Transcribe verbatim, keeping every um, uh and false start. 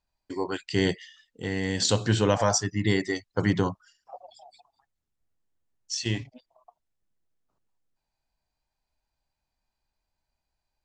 perché eh, sto più sulla fase di rete, capito? Sì,